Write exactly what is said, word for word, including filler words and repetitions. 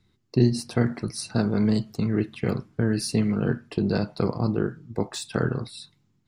These turtles have a mating ritual very similar to that of other box turtles.